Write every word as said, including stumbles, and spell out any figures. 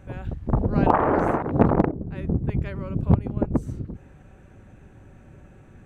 Yeah, ride a horse. I think I rode a pony once.